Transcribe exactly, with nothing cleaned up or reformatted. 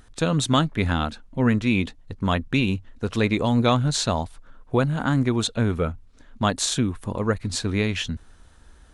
Terms might be had, or indeed it might be that Lady Ongar herself, when her anger was over, might sue for a reconciliation.